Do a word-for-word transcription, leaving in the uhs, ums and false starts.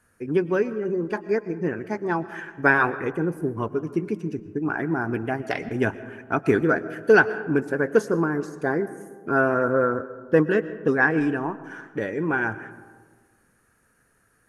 nhưng với cắt ghép những hình ảnh khác nhau vào để cho nó phù hợp với cái chính cái chương trình khuyến mãi mà mình đang chạy bây giờ. Đó, kiểu như vậy, tức là mình sẽ phải customize cái uh, template từ a i đó để mà